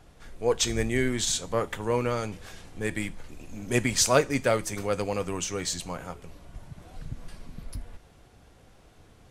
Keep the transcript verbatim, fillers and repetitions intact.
watching the news about Corona and maybe maybe slightly doubting whether one of those races might happen?